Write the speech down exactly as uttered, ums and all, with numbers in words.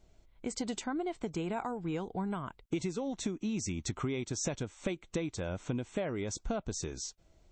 is to determine if the data are real or not. It is all too easy to create a set of fake data for nefarious purposes.